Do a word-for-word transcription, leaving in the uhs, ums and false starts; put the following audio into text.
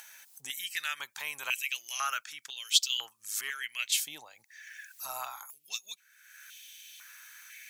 the economic pain that I think a lot of people are still very much feeling. Uh, what, what